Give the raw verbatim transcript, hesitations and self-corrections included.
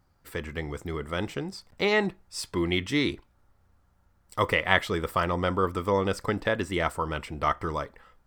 Fidgeting with New Inventions, and Spoonie G. Okay, actually, the final member of the villainous quintet is the aforementioned Doctor Light.